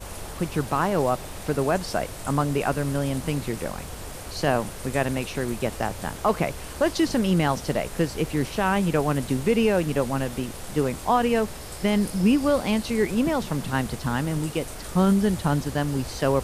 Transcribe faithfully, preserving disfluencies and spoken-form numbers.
put your bio up for the website among the other million things you're doing. So we got to make sure we get that done. Okay, let's do some emails today, because if you're shy and you don't want to do video and you don't want to be doing audio, then we will answer your emails from time to time, and we get tons and tons of them. We so appreciate